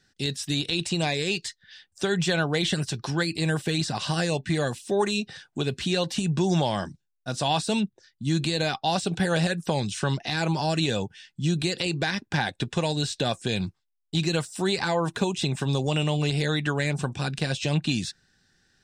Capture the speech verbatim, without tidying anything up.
It's the A T I eight, third generation. That's a great interface, a high L P R forty with a P L T boom arm. That's awesome. You get an awesome pair of headphones from Adam Audio. You get a backpack to put all this stuff in. You get a free hour of coaching from the one and only Harry Duran from Podcast Junkies.